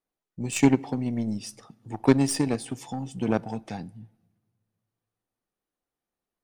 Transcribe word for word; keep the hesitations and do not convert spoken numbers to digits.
Monsieur le Premier ministre, vous connaissez la souffrance de la Bretagne.